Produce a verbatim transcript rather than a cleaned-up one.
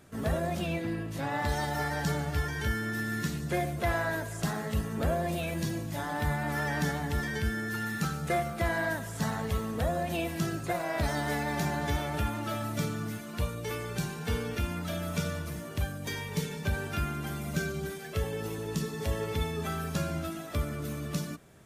Menyinta, tetap saling menyinta, tetap saling menyinta.